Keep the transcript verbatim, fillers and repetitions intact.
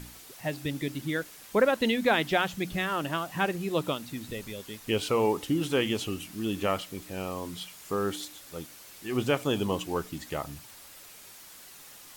has been good to hear. What about the new guy, Josh McCown? How how did he look on Tuesday, B L G? Yeah, so Tuesday, I guess, was really Josh McCown's first, like, it was definitely the most work he's gotten.